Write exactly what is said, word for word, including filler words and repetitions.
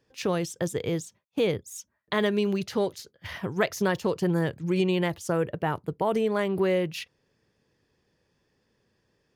choice as it is his. And I mean, we talked, Rex and I talked in the reunion episode about the body language.